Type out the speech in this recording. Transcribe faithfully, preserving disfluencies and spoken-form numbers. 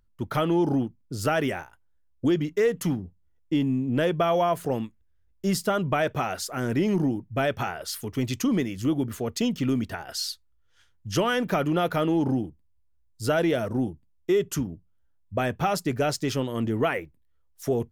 to Kano Road, Zaria, wey be A two in Naibawa from Eastern Bypass and Ring Road Bypass for twenty-two minutes, wey go be fourteen kilometers. Join Kaduna-Kano Road, Zaria Road, A two, bypass the gas station on the right for